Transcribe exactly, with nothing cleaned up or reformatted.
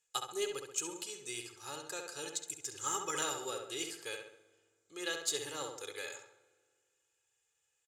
अपने बच्चों की देखभाल का खर्च इतना बढ़ा हुआ देखकर मेरा चेहरा उतर गया।